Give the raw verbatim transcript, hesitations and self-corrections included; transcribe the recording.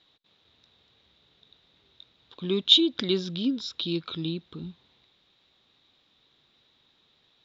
включить лезгинские клипы